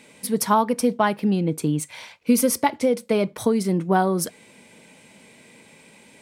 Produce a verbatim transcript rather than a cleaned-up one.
were targeted by communities who suspected they had poisoned wells.